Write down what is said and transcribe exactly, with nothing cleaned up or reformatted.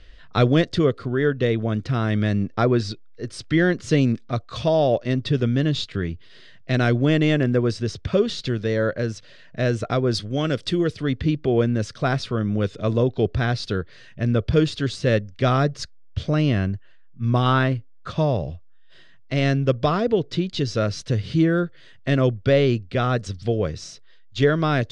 I went to a career day one time, and I was experiencing a call into the ministry. And I went in, and there was this poster there as as I was one of two or three people in this classroom with a local pastor. And the poster said, God's plan, my call. And the Bible teaches us to hear and obey God's voice. Jeremiah